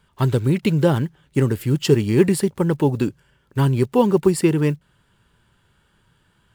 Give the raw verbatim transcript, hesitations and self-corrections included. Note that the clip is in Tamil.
அந்த மீட்டிங் தான் என்னோட ஃப்யூச்சரையே டிசைட் பண்ணப் போகுது. நான் எப்போ அங்க போய் சேருவேன்?